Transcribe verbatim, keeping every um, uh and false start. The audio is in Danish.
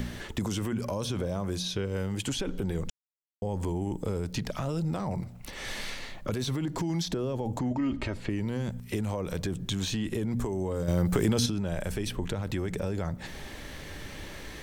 Det kunne selvfølgelig også være, hvis, øh, hvis du selv blev nævnt, overvåge øh, dit eget navn. Og det er selvfølgelig kun steder, hvor Google kan finde indhold, at det, det vil sige inde på, øh, på indersiden af, af Facebook, der har de jo ikke adgang.